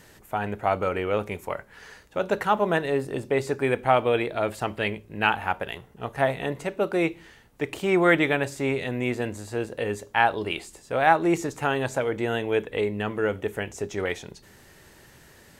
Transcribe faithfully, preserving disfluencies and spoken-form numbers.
find the probability we're looking for. So what the complement is, is basically the probability of something not happening, okay? And typically, the key word you're going to see in these instances is at least. So at least is telling us that we're dealing with a number of different situations.